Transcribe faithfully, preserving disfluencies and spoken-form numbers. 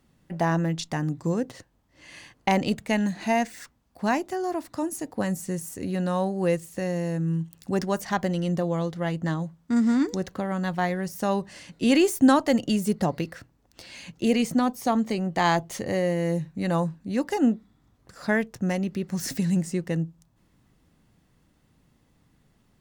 damage than good. And it can have quite a lot of consequences, you know, with um, with what's happening in the world right now mm-hmm. with coronavirus. So it is not an easy topic. It is not something that, uh, you know, you can hurt many people's feelings. You can